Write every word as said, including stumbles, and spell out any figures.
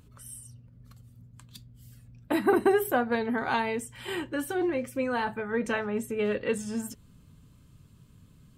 Seven, her eyes. This one makes me laugh every time I see it. It's just